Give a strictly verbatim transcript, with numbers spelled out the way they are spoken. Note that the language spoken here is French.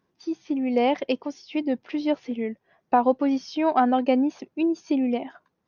Multicellulaire est constitué de plusieurs cellules, par opposition à un organisme unicellulaire.